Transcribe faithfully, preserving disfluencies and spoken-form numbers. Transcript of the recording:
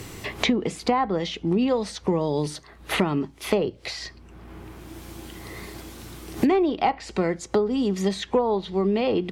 to establish real scrolls from fakes. Many experts believe the scrolls were made